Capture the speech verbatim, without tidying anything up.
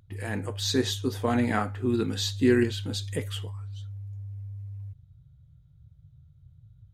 and obsessed with finding out who the mysterious Miss X was.